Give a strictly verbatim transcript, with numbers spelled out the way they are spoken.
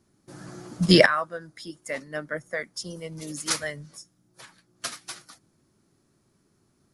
The album peaked at number thirteen in New Zealand.